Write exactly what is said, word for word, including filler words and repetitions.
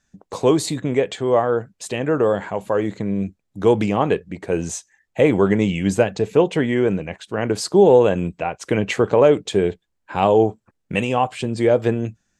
close you can get to our standard or how far you can go beyond it, because, hey, we're going to use that to filter you in the next round of school. And that's going to trickle out to how many options you have in